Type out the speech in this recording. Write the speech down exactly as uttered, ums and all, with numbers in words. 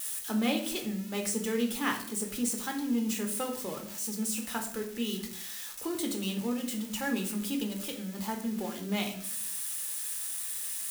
A May kitten makes a dirty cat is a piece of Huntingdonshire folklore, says Mister Cuthbert Bede, quoted to me in order to deter me from keeping a kitten that had been born in May.